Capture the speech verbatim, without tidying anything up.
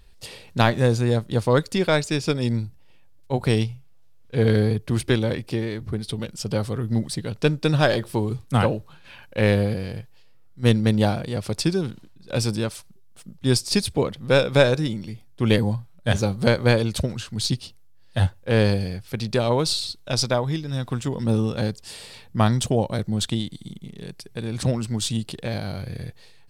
Nej, altså jeg, jeg får ikke direkte sådan en, okay, øh, du spiller ikke på instrument, så derfor er du ikke musiker. Den, den har jeg ikke fået dog. Øh, men men jeg, jeg får tit, altså jeg bliver tit spurgt, hvad, hvad er det egentlig, du laver? Ja. Altså, hvad, hvad er elektronisk musik? Ja. Øh, fordi der er også, altså der er jo hele den her kultur med, at mange tror, at måske at, at elektronisk musik er øh,